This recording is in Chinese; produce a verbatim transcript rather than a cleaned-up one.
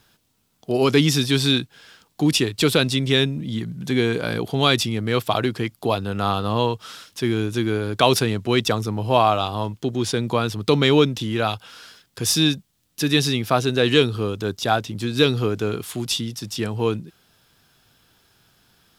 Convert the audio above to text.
我我的意思就是，姑且就算今天也这个呃婚外情也没有法律可以管了啦，然后这个这个高层也不会讲什么话啦，然后步步升官什么都没问题啦。可是这件事情发生在任何的家庭，就是任何的夫妻之间或